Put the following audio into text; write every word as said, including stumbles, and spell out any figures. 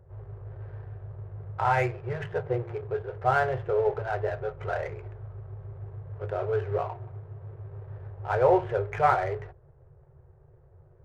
I used to think it was the finest organ I'd ever played, but I was wrong. I also tried